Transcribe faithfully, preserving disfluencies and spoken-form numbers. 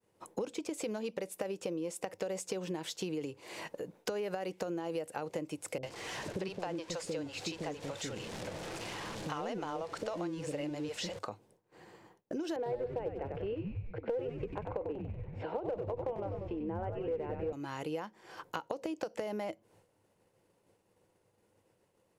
Určite si mnohí predstavíte miesta, ktoré ste už navštívili. To je vari to najviac autentické. Prípadne, čo ste o nich čítali, počuli. Ale málo kto o nich zrejme vie všetko. Nuže nájdu sa aj takí, ktorí si akoby z hodou okolností naladili Rádio Mária a o tejto téme